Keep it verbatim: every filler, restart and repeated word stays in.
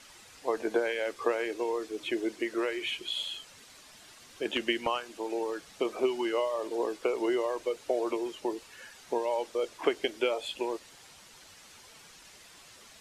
Lord, today I pray, Lord, that you would be gracious, that you be mindful, Lord, of who we are, Lord, that we are but mortals. We're, we're all but quick and dust, Lord.